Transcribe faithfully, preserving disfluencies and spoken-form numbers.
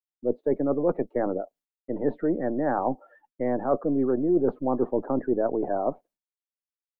Let's take another look at Canada in history and now, and how can we renew this wonderful country that we have.